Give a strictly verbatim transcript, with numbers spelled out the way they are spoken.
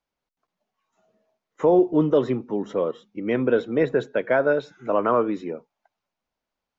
Fou un dels impulsors i membres més destacades de la Nova Visió.